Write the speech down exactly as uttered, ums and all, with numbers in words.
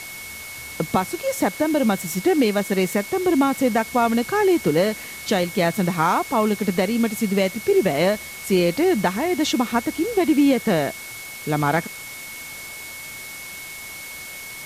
පසුගිය සැප්තැම්බර් මාස සිට මේ වසරේ සැප්තැම්බර් මාසයේ දක්වා වන කාලය තුළ චයිල්ඩ් කෙයා සඳහා පවුලකට දැරීමට සිදුව ඇති පිරිවැය සියයට දහය දශම හතකින් වැඩි වී ඇත. ළමා